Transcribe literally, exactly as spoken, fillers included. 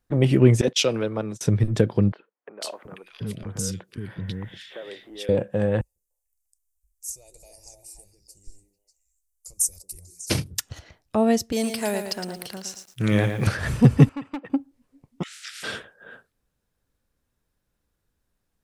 Mich übrigens jetzt schon, wenn man es im Hintergrund in der Aufnahme hört. Mhm. Ich habe hier äh, zwei, drei Heimfilme, die Konzert geben. Always be in character, Niklas. Ja.